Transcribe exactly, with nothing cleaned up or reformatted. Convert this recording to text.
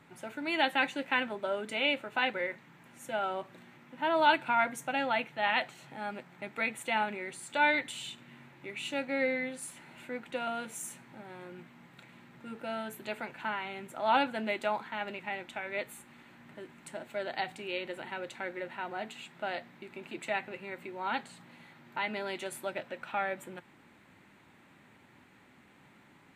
So for me, that's actually kind of a low day for fiber. So I've had a lot of carbs, but I like that. Um, it, it breaks down your starch, your sugars, fructose, um, glucose, the different kinds. A lot of them, they don't have any kind of targets. To, for the F D A, doesn't have a target of how much, but you can keep track of it here if you want. I mainly just look at the carbs and the